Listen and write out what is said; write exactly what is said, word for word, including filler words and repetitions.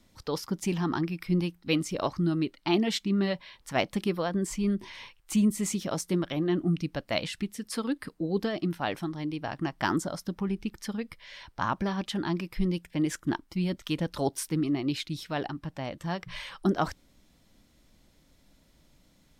Auch Doskozil haben angekündigt, wenn sie auch nur mit einer Stimme Zweiter geworden sind, ziehen sie sich aus dem Rennen um die Parteispitze zurück oder im Fall von Randy Wagner ganz aus der Politik zurück. Babler hat schon angekündigt, wenn es knapp wird, geht er trotzdem in eine Stichwahl am Parteitag. Und auch